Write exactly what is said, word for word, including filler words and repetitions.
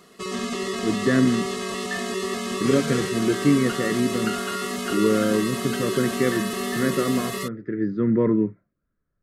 قدام اللي هو كانت لوكيميا تقريبا وممكن سرطان الكبد، سمعت عنه اصلا في التلفزيون برضه.